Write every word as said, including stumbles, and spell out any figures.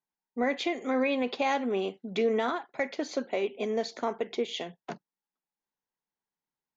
Merchant Marine Academy do not participate in this competition.